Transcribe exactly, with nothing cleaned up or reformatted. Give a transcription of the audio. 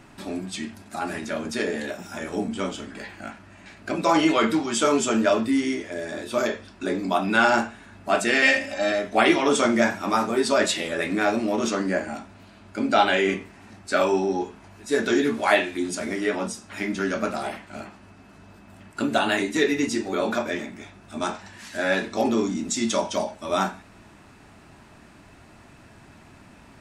同絕，但係就即係係好唔相信嘅嚇。咁當然我亦都會相信有啲誒、呃、所謂靈魂啊，或者誒、呃、鬼我都信嘅，係嘛？嗰啲所謂邪靈啊，咁我都信嘅嚇。咁但係就即係對於啲怪力亂神嘅嘢，我興趣就不大嚇。咁但係即係呢啲節目又好吸引人嘅，係嘛？誒、呃、講到言之鑿鑿，係嘛？